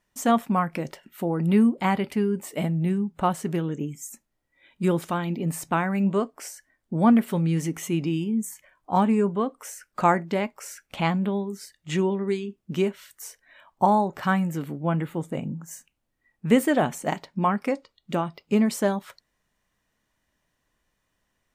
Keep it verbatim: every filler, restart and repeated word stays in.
Self-Market for new attitudes and new possibilities. You'll find inspiring books, wonderful music C Ds, audiobooks, card decks, candles, jewelry, gifts, all kinds of wonderful things. Visit us at market dot inner self